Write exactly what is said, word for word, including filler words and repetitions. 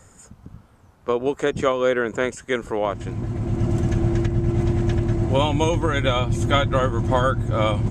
But we'll catch y'all later, and thanks again for watching. Well, I'm over at uh, Scott Driver Park. Uh,